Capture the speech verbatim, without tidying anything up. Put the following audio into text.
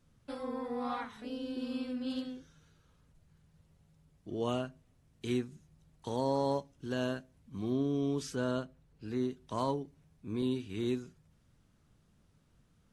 الرحيم وإذ قال موسى لقومه